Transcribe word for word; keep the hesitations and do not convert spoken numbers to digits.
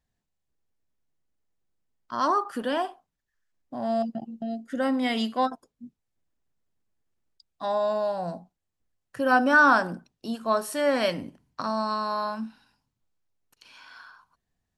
아, 그래? 어, 그러면 이거, 어, 그러면 이것은, 어,